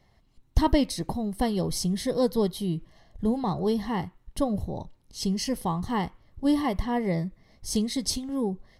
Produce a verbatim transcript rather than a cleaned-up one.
他被指控犯有刑事恶作剧、鲁莽危害、纵火、刑事妨害、危害他人、刑事侵入、